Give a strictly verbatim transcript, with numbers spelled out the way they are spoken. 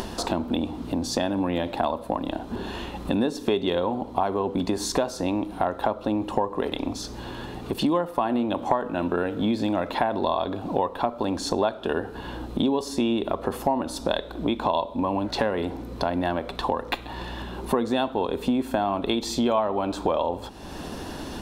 company in Santa Maria, California. In this video, I will be discussing our coupling torque ratings. If you are finding a part number using our catalog or coupling selector, you will see a performance spec we call momentary dynamic torque. For example, if you found H C R one twelve,